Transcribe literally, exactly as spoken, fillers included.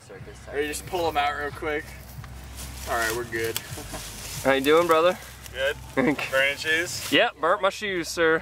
Or you just pull them out real quick. Alright, we're good. How you doing, brother? Good. Burning shoes? Yep, burnt my shoes, sir.